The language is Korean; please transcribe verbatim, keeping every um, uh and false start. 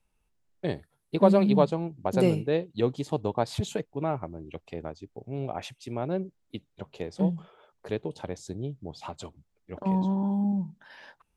네. 이 과정, 이 음, 과정 네. 맞았는데 여기서 너가 실수했구나 하면 이렇게 해가지고 음, 아쉽지만은 이- 이렇게 해서 음. 그래도 잘했으니 뭐 사 점 이렇게 해줘. 어,